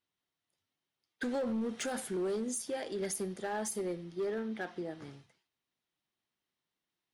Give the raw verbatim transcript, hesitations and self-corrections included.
Tuvo mucho afluencia y las entradas se vendieron rápidamente.